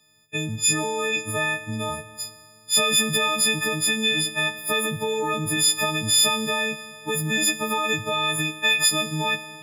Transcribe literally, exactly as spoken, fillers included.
Enjoy that night. Social dancing continues at Furthermore on this coming Sunday, with music provided by the excellent Mike.